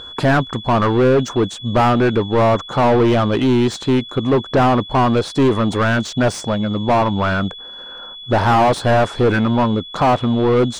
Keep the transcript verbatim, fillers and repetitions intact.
Camped upon a ridge which bounded a broad coulee on the east, he could look down upon the Stevens ranch nestling in the bottomland. The house, half hidden among the cottonwoods,